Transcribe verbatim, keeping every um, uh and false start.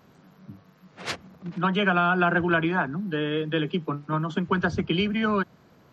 no llega la, la regularidad, ¿no? de, del equipo, no, no se encuentra ese equilibrio